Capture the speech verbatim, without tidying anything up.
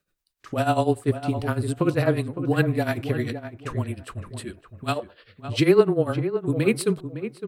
twelve, fifteen times, as opposed to having one guy carry it twenty to twenty-two. Well, Jaylen Warren, who made some